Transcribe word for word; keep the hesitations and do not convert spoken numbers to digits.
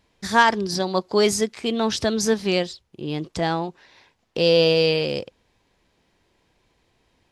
agarrar-nos a uma coisa que não estamos a ver. E então é,